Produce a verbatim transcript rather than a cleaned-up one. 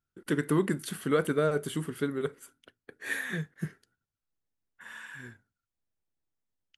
انت كنت ممكن تشوف في الوقت ده تشوف الفيلم ده.